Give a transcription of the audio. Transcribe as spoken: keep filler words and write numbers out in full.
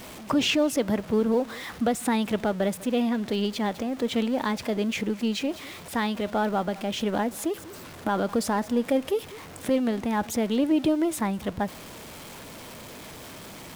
खुशियों से भरपूर हो, बस साईं कृपा बरसती रहे, हम तो यही चाहते हैं। तो चलिए आज का दिन शुरू कीजिए साईं कृपा और बाबा के आशीर्वाद से, बाबा को साथ लेकर के। फिर मिलते हैं आपसे अगली वीडियो में। साईं कृपा।